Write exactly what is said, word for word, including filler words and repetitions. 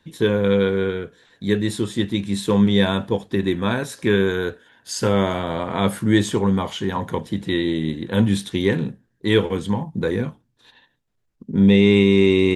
Euh, Il y a des sociétés qui se sont mis à importer des masques. Euh, ça a afflué sur le marché en quantité industrielle, et heureusement d'ailleurs. Mais